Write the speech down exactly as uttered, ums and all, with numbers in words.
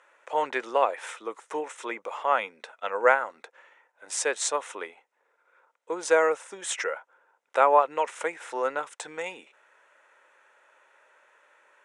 Ponded Life looked thoughtfully behind and around, and said softly, "O Zarathustra, thou art not faithful enough to me."